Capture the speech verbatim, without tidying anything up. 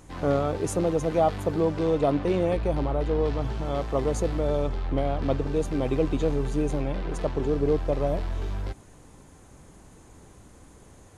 इस समय जैसा कि आप सब लोग जानते ही हैं कि हमारा जो progressive Madhya Pradesh medical teachers association है, इसका पुरजोर विरोध कर रहा है।